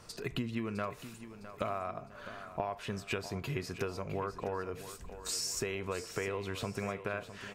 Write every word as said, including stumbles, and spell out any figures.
give you enough uh, options just in case it doesn't work or the save like fails or something like that.